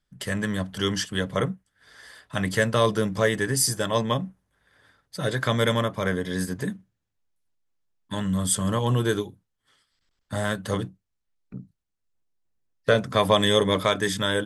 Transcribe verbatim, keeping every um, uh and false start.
Kendim yaptırıyormuş gibi yaparım. Hani kendi aldığım payı dedi sizden almam. Sadece kameramana para veririz dedi. Ondan sonra onu dedi. He, tabii sen kafanı yorma kardeşini